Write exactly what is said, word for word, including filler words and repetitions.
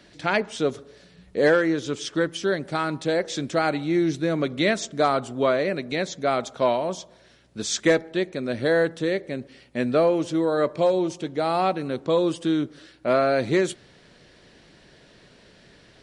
types of areas of Scripture and context and try to use them against God's way and against God's cause. The skeptic and the heretic and, and those who are opposed to God and opposed to uh, His